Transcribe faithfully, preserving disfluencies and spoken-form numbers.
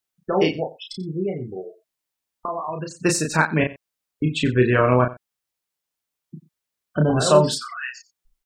don't it, watch T V anymore. Oh, oh, this this attacked me. YouTube video, and I went, and then the song started.